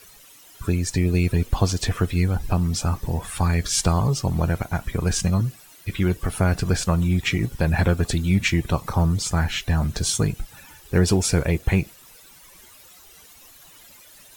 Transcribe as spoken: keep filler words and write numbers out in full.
Please do leave a positive review, a thumbs up or five stars on whatever app you're listening on. If you would prefer to listen on YouTube, then head over to youtube.com slash down to sleep. There is also a pa-